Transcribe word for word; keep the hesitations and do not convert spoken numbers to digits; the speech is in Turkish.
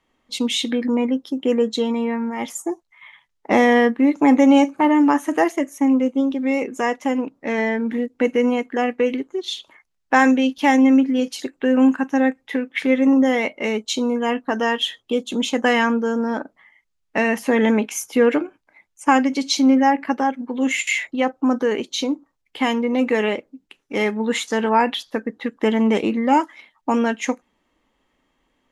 Geçmişi bilmeli ki geleceğine yön versin. Ee, büyük medeniyetlerden bahsedersek senin dediğin gibi zaten e, büyük medeniyetler bellidir. Ben bir kendi milliyetçilik duygumu katarak Türklerin de e, Çinliler kadar geçmişe dayandığını e, söylemek istiyorum. Sadece Çinliler kadar buluş yapmadığı için kendine göre e, buluşları vardır. Tabii Türklerin de illa onları çok